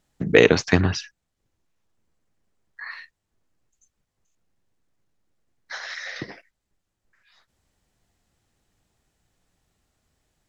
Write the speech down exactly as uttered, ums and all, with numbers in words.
Veros temas.